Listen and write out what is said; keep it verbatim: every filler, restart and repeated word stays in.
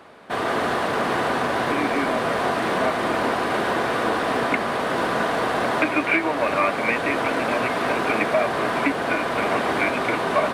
This is three one one, Artemis, twenty-five feet, seven one two,